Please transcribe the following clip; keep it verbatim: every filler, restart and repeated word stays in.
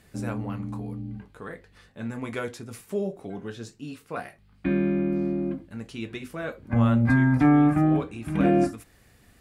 is our one chord, correct? And then we go to the four chord, which is E flat. And the key of B flat, one, two, three, four, E flat is the